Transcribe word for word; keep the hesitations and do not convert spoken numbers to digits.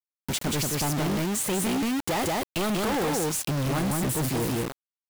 Cover spending, saving, debt, and goals in one simple view.